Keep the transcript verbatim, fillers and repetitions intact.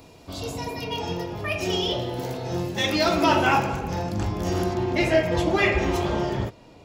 She says they make me look pretty. Then your mother is a twin.